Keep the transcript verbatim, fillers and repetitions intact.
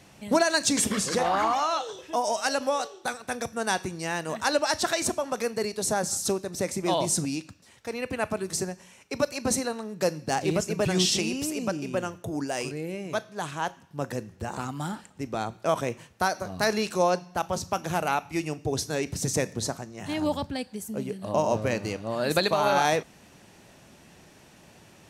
Wala nang chismis dyan. Oh. Oo, alam mo, tang tanggap na natin yan. No? Alam mo, at saka isa pang maganda rito sa Showtime Sexy Babe oh. this week, kanina pinapanood ko sila, iba't iba sila ng ganda, yes, iba't iba ng shapes, iba't iba ng kulay. Correct. Ba't lahat maganda? Tama. Diba? Okay. Ta ta oh. Talikod, tapos pagharap, yun yung post na ipasisend mo sa kanya. I woke up like this. Oo, oh, oh, pwede. Oh, Five.